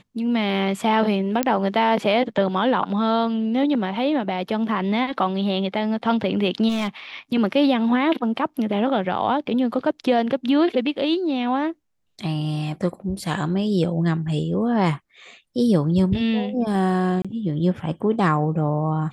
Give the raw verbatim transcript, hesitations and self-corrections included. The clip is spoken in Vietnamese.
Nhưng mà sau thì bắt đầu người ta sẽ từ từ mở rộng hơn, nếu như mà thấy mà bà chân thành á. Còn người Hàn người ta thân thiện thiệt nha, nhưng mà cái văn hóa phân cấp người ta rất là rõ, kiểu như có cấp trên cấp dưới phải biết ý nhau á. À, tôi cũng sợ mấy vụ ngầm hiểu á à. Ví dụ như mấy cái Ừ. à, ví dụ như phải cúi đầu đồ